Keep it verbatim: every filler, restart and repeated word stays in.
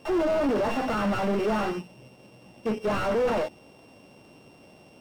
ผู้รู้อยู่ราชการมาหรือยังติดยาวด้วย